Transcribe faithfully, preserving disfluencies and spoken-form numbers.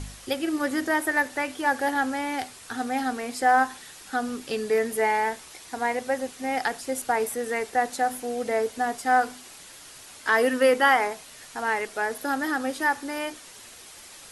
लेकिन मुझे तो ऐसा लगता है कि अगर हमें हमें हमेशा, हम इंडियंस हैं, हमारे पास इतने अच्छे स्पाइसेस है, इतना अच्छा फूड है, इतना अच्छा आयुर्वेदा है हमारे पास, तो हमें हमेशा अपने